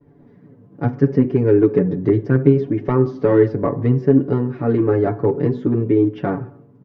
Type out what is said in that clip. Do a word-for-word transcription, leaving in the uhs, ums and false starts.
After taking a look at the database, we found stories about Vincent Ng, Halimah Yacob, and Soo Bin Chua.